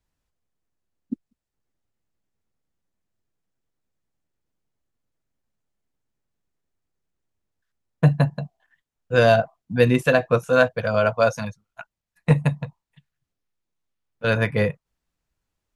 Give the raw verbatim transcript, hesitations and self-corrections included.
O sea, vendiste las consolas, pero ahora juegas en el celular. Parece que